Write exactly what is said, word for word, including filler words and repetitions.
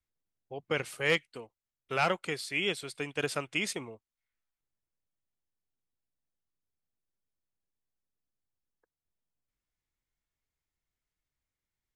Oh, perfecto. Claro que sí, eso está interesantísimo.